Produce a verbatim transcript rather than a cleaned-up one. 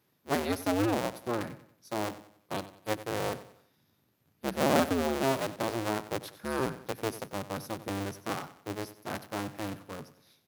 when you someone who works for it. So, like, if you're, if you're working a window that doesn't work, which kind of defeats the purpose of doing this class, because that's what I'm paying towards.